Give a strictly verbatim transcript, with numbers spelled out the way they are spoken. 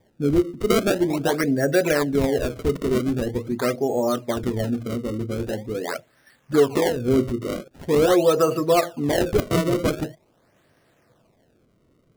था कि नेदरलैंड जो है एक्सपोर्ट करेगी साउथ अफ्रीका को और पाँच हजार में क्वालिफाई कर जाएगा, जो कि हो चुका है। खोया हुआ था सुबह नौ सौ पंद्रह परसेंट